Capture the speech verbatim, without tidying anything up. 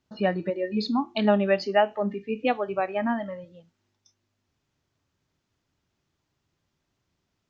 Social y Periodismo en la Universidad Pontificia Bolivariana de Medellín.